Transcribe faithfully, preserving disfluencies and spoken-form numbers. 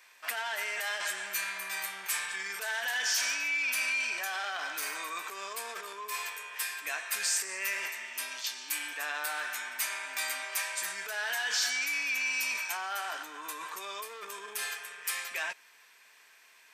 帰らず素晴らしいあの頃学生時代素晴らしいあの頃